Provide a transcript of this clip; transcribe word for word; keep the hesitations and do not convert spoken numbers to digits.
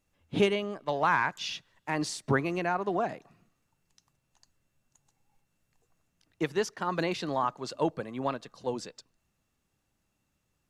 hitting the latch and springing it out of the way. If this combination lock was open and you wanted to close it,